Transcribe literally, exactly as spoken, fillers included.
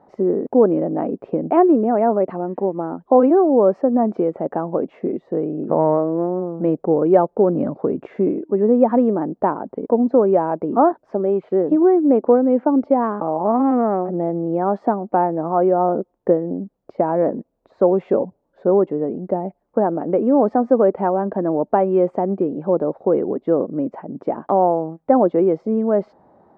是过年的那一天。哎，你没有要回台湾过吗？哦，因为我圣诞节才刚回去，所以哦，美国要过年回去，我觉得压力蛮大的，工作压力啊？什么意思？因为美国人没放假哦，可能你要上班，然后又要跟家人 social， 所以我觉得应该会还蛮累，因为我上次回台湾，可能我半夜三点以后的会我就没参加哦，但我觉得也是因为